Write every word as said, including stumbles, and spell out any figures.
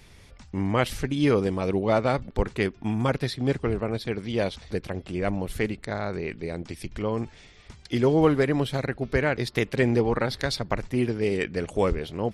Más frío de madrugada, porque martes y miércoles van a ser días de tranquilidad atmosférica, de, de anticiclón, y luego volveremos a recuperar este tren de borrascas a partir de, del jueves, ¿no?